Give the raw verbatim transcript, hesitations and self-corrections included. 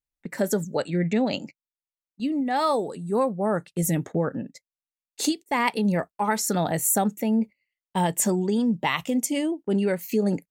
because of what you're doing. You know your work is important. Keep that in your arsenal as something uh, to lean back into when you are feeling